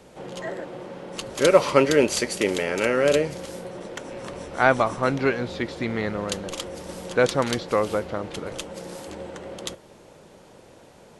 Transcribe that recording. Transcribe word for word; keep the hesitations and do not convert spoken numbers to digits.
You're at one hundred sixty mana already? I have one hundred sixty mana right now. That's how many stars I found today.